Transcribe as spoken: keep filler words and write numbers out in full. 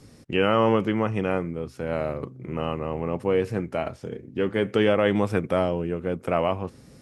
Yo nada más me estoy imaginando, o sea, no, no, uno puede sentarse. Yo que estoy ahora mismo sentado, yo que trabajo